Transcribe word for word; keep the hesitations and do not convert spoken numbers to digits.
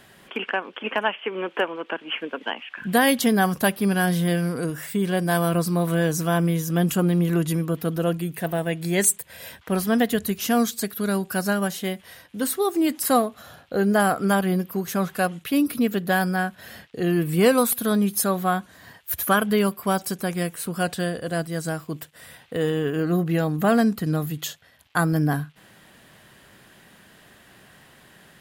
Kilka, kilkanaście minut temu dotarliśmy do Gdańska. Dajcie nam w takim razie chwilę na rozmowę z wami, zmęczonymi ludźmi, bo to drogi kawałek jest, porozmawiać o tej książce, która ukazała się dosłownie co na, na rynku. Książka pięknie wydana, wielostronicowa, w twardej okładce, tak jak słuchacze Radia Zachód y, lubią. Walentynowicz Anna.